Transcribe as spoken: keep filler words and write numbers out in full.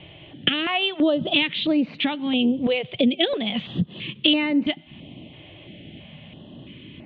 I was actually struggling with an illness, and